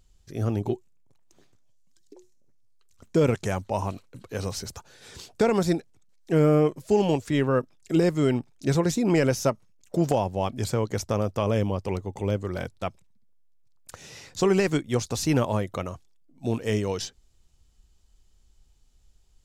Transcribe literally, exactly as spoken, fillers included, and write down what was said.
Ihan niin kuin törkeän pahan Esassista. Törmäsin äh, Full Moon Fever-levyyn, ja se oli siinä mielessä kuvaavaa, ja se oikeastaan antaa leimaa tuolle koko levylle, että se oli levy, josta sinä aikana mun ei olisi